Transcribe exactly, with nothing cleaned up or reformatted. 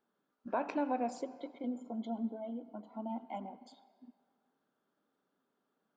Butler war das siebte Kind von John Gray und Hannah Annett.